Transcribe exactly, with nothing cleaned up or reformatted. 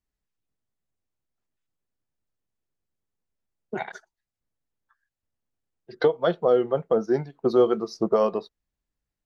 Ich glaube, manchmal, manchmal sehen die Friseure das sogar, dass